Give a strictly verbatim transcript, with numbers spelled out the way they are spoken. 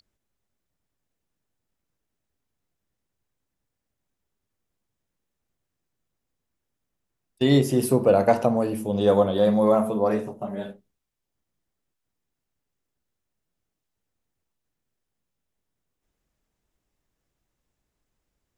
Sí, sí, súper, acá está muy difundido, bueno, y hay muy buenos futbolistas también.